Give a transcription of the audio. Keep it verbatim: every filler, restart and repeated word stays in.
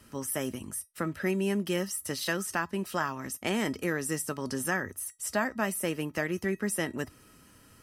full savings. From premium gifts to show-stopping flowers and irresistible desserts, start by saving thirty-three percent with